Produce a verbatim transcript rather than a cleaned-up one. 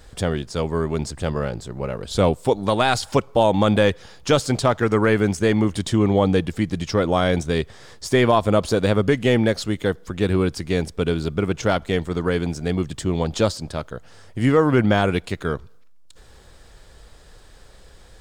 September, it's over when September ends or whatever. So fo- the last football Monday, Justin Tucker, the Ravens, they move to two and one. They defeat the Detroit Lions. They stave off an upset. They have a big game next week. I forget who it's against, but it was a bit of a trap game for the Ravens, and they moved to two and one. Justin Tucker. If you've ever been mad at a kicker,